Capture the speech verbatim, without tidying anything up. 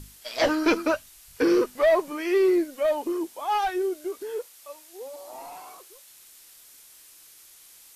Bro, please, bro. Why are you doing?